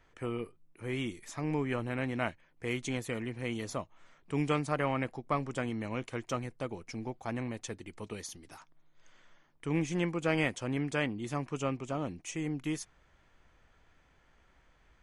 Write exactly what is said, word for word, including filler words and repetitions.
회의 상무위원회는 이날 베이징에서 열린 회의에서 둥전 사령원의 국방부장 임명을 결정했다고 중국 관영 매체들이 보도했습니다. 둥 신임 부장의 전임자인 리상푸 전 부장은 취임 뒤